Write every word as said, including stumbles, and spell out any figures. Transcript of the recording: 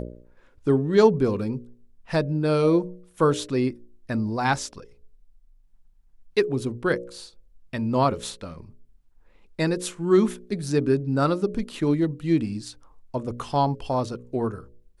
The real building had no firstly and lastly. It was of bricks and not of stone, and its roof exhibited none of the peculiar beauties of the composite order.